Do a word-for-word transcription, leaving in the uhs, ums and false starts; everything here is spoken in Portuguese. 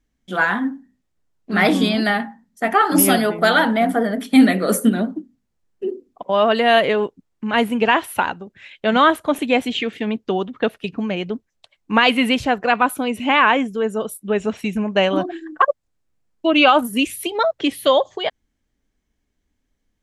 lá. Uhum. Imagina. Será que ela não Meu sonhou com Deus ela do mesma céu. fazendo aquele negócio, não? Olha, eu mais engraçado. Eu não as- consegui assistir o filme todo porque eu fiquei com medo, mas existem as gravações reais do, exor- do exorcismo dela. Curiosíssima que sou, fui